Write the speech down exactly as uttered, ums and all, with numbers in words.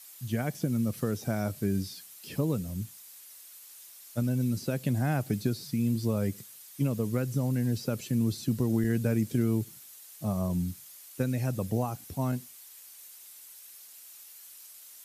Jackson in the first half is killing them. And then in the second half, it just seems like, you know, the red zone interception was super weird that he threw. Um, then they had the block punt.